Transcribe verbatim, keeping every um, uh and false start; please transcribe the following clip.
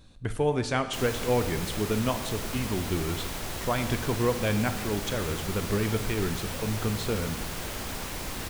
Before this outstretched audience were the knots of evildoers, trying to cover up their natural terrors with a brave appearance of unconcern.